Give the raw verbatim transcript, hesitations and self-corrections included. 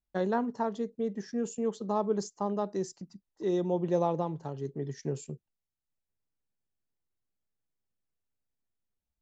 Yaylar mı tercih etmeyi düşünüyorsun yoksa daha böyle standart eski tip e, mobilyalardan mı tercih etmeyi düşünüyorsun?